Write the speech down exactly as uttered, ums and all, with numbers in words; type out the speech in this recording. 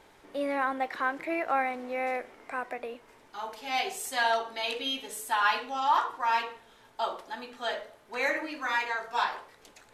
Either on the concrete or in your property. Okay, so maybe the sidewalk, right? Oh, let me put, where do we ride our bike?